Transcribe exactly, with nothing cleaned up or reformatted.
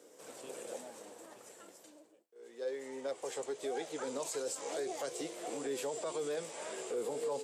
Il y a eu une approche un peu théorique et maintenant c'est l'aspect pratique où les gens par eux-mêmes vont planter.